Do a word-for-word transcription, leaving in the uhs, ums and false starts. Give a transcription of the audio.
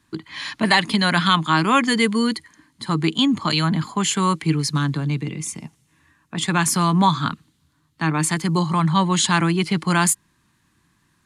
بود و در کنار هم قرار داده بود تا به این پایان خوش و پیروزمندانه برسه. و چه بسا ما هم در وسط بحران‌ها و شرایط پر از